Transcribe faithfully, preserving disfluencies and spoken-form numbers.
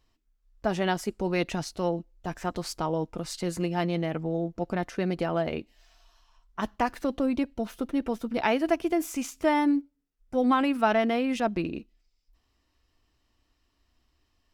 tá žena si povie často, tak sa to stalo, proste zlyhanie nervov, pokračujeme ďalej. A takto to ide postupne, postupne. A je to taký ten systém pomaly varenej žaby.